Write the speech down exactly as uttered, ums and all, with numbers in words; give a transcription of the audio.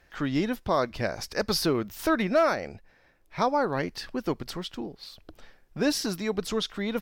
Creative Podcast, episode thirty-nine, How I Write with Open Source Tools. This is the Open Source Creative